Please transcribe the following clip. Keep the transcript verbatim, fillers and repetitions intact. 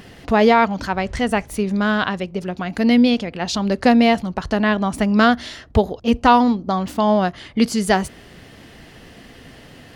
Employeurs, on travaille très activement avec Développement économique, avec la Chambre de commerce, nos partenaires d'enseignement pour étendre, dans le fond, euh, l'utilisation